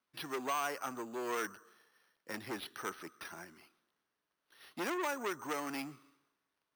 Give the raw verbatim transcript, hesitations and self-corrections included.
to rely on the Lord and his perfect timing. You know why we're groaning?